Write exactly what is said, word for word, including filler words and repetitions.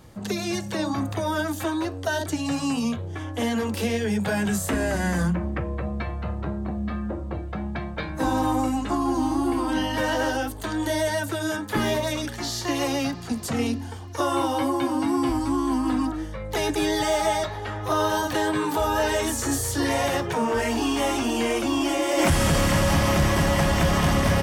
These they were born from your body, and I'm carried by the sound. Oh, ooh, love will never break the shape we take. Oh, baby, let all them voices slip away.